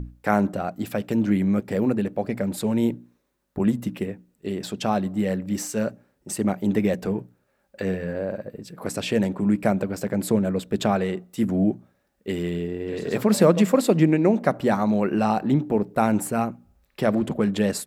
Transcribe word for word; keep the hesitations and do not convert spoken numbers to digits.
canta If I Can Dream, che è una delle poche canzoni politiche e sociali di Elvis, insieme a In the Ghetto. Eh, questa scena in cui lui canta questa canzone allo speciale tivù, e, e forse oggi, forse oggi noi non capiamo la, l'importanza che ha avuto quel gesto